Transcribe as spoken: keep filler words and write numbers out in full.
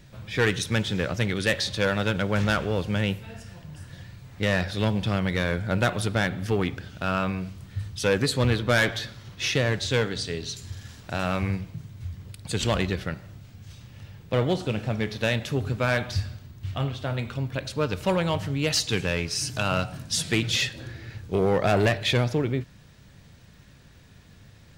Shirley just mentioned it. I think it was Exeter, and I don't know when that was. Many, yeah, it was a long time ago, and that was about VoIP. Um, so this one is about shared services, um, so slightly different. But I was going to come here today and talk about understanding complex weather. Following on from yesterday's uh, speech or uh, lecture, I thought it'd be